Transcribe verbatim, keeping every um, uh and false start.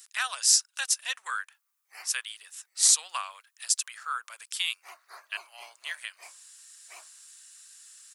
Alice, that's Edward, said Edith, so loud as to be heard by the king and all near him.